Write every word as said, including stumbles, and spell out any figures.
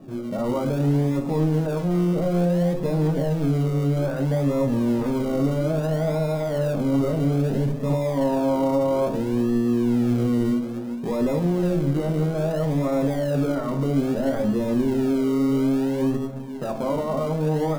أولم يكن لهم آية أن يعلمه علماء بني إسرائيل ولو نزلناه على بعض الأعجمين فقرأه